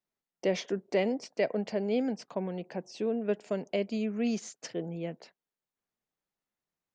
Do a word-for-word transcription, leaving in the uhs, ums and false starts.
Der Student der Unternehmenskommunikation wird von Eddie Reese trainiert.